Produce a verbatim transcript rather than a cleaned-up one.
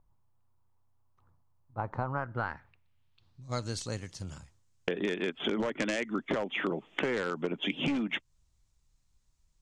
by Conrad Black. More of this later tonight. It, it's like an agricultural fair, but it's a huge